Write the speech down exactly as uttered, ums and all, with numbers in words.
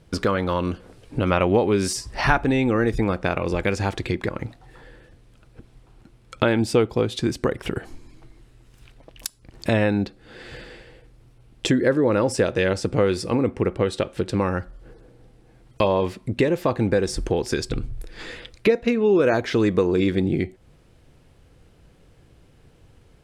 was going on, no matter what was happening or anything like that, I was like, I just have to keep going. I am so close to this breakthrough. And to everyone else out there, I suppose I'm going to put a post up for tomorrow of get a fucking better support system. Get people that actually believe in you.